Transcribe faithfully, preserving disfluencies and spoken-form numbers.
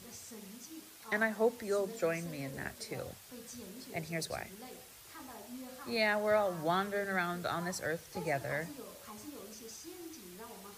And I hope you'll join me in that too. And here's why. Yeah, we're all wandering around on this earth together.